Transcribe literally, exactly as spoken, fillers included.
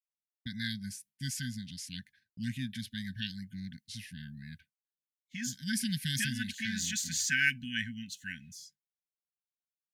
But now this this season, just like Loki just being apparently good, it's just very weird. He's at least in the first season. He's just a sad boy who wants friends.